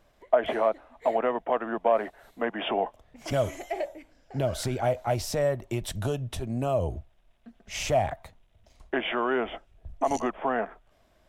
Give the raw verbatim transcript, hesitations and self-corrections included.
icy hot on whatever part of your body may be sore. No, no. See, I, I said it's good to know, Shaq. It sure is. I'm a good friend.